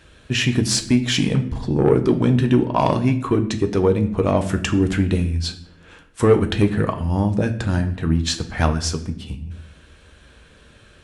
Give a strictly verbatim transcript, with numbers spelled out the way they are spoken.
As she could speak, she implored the wind to do all he could to get the wedding put off for two or three days, for it would take her all that time to reach the palace of the king.